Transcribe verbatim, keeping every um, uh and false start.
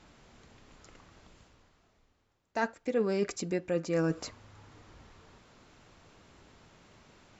так впервые к тебе проделать